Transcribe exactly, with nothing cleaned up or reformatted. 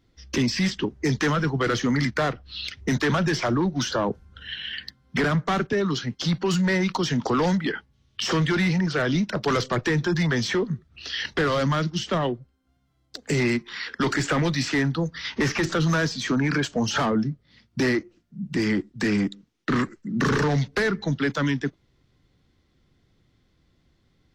que insisto, en temas de cooperación militar, en temas de salud, Gustavo, gran parte de los equipos médicos en Colombia son de origen israelita por las patentes de invención. Pero además, Gustavo, eh, lo que estamos diciendo es que esta es una decisión irresponsable de, de, de romper completamente